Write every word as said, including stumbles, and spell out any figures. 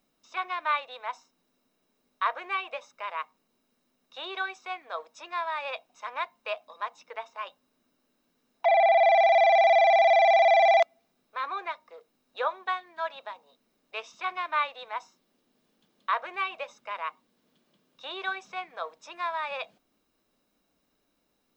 汽車が参ります。危ないですから、黄色い線の内側へ下がってお待ちください。まもなくよんばん乗り場に列車が参ります。危ないですから、黄色い線の内側へ